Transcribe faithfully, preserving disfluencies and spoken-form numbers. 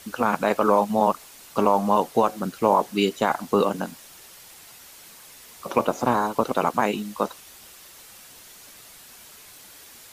ខ្លះได้ก็ลองหมดก็ลองมากวดมันทลอบเบียจ่าอำเภออันนั้นก็ทลอบแต่ฟราก็ทลอบแต่ละใบก็